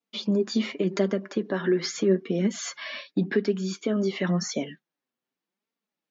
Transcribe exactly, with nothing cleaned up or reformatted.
L'infinitif est adapté par le C E P S, il peut exister un différentiel.